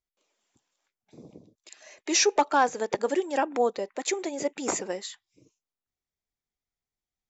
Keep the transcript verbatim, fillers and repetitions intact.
Пишу, показывает, а говорю, не работает. Почему ты не записываешь?